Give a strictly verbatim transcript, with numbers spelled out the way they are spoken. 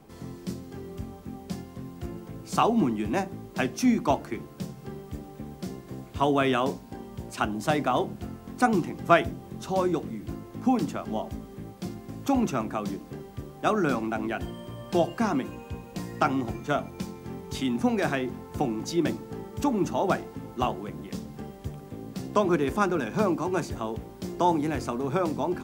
守門員呢係朱國權，後衛有陳世九、曾庭輝、蔡玉如、潘長旺。中場球員有梁能仁、郭家明、鄧鴻昌。前鋒嘅係馮志明、鐘楚維、劉榮堯。當佢哋返到嚟香港嘅時候，當然係受到香港